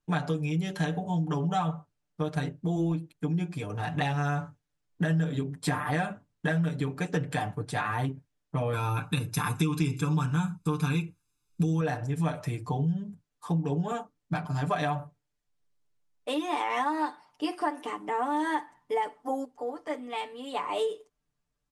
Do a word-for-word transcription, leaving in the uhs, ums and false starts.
Mà tôi nghĩ như thế cũng không đúng đâu. Tôi thấy Bui giống như kiểu là đang ờ, đang lợi dụng Trải á, đang lợi dụng cái tình cảm của Trải rồi ờ, để Trải tiêu tiền cho mình á. Tôi thấy Bui làm như vậy thì cũng không đúng á. Bạn có thấy vậy không? Ý là á, cái khoảnh cảnh đó á, là Bu cố tình làm như vậy